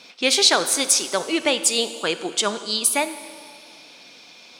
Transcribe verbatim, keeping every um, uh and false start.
也是首次启动预备金回补中医三